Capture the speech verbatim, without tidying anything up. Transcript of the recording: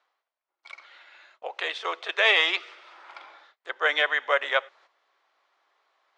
Okay, so today, to bring everybody up